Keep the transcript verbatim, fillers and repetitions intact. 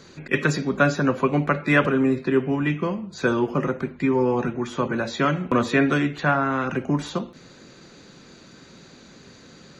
Esta circunstancia no fue compartida por el Ministerio Público, se dedujo el respectivo recurso de apelación. Conociendo dicho recurso,